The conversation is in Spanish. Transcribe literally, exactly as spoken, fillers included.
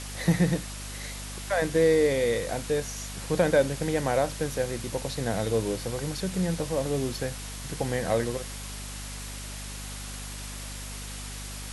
Justamente antes, justamente antes que me llamaras, pensé así, tipo cocinar algo dulce, porque me tenía antojo de algo dulce, de comer algo.